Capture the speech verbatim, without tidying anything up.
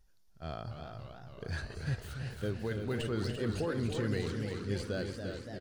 uh, which was important to me is that